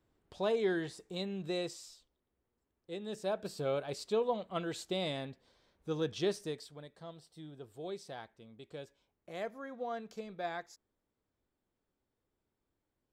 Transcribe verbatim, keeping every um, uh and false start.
players in this in this episode. I still don't understand the logistics when it comes to the voice acting, because everyone came back